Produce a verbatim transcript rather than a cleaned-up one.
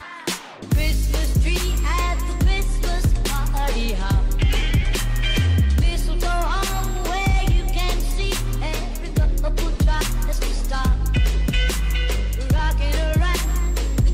Christmas tree at the Christmas party hop. Mistletoe hung where you can see every couple tries to stop. Rocking around